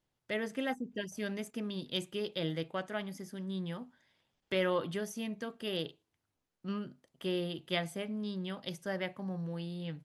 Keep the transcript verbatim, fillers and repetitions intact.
Pero es que la situación es que mi, es que el de cuatro años es un niño, pero yo siento que, mm, que, que al ser niño es todavía como muy